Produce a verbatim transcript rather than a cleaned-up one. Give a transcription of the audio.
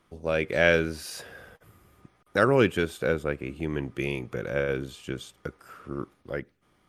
like as not really just as like a human being, but as just a cr- like